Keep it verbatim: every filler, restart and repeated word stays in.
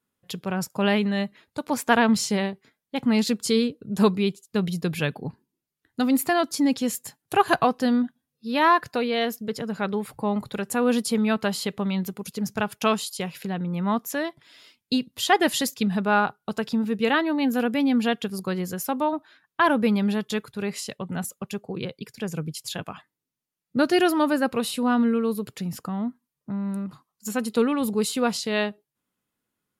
czy po raz kolejny, to postaram się jak najszybciej dobić, dobić do brzegu. No więc ten odcinek jest trochę o tym, jak to jest być adechadówką, która całe życie miota się pomiędzy poczuciem sprawczości a chwilami niemocy i przede wszystkim chyba o takim wybieraniu między robieniem rzeczy w zgodzie ze sobą, a robieniem rzeczy, których się od nas oczekuje i które zrobić trzeba. Do tej rozmowy zaprosiłam Lulu Zubczyńską. W zasadzie to Lulu zgłosiła się